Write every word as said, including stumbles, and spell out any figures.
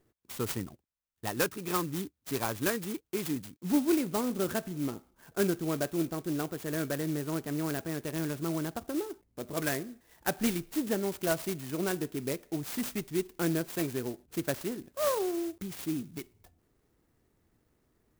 Ça, c'est non. La loterie Grande Vie, tirage lundi et jeudi. Vous voulez vendre rapidement? Un auto, un bateau, une tente, une lampe, un chalet, un balai, une maison, un camion, un lapin, un terrain, un logement ou un appartement? Pas de problème. Appelez les petites annonces classées du Journal de Québec au six huit huit un neuf cinq zéro. C'est facile. Oh! Puis c'est vite.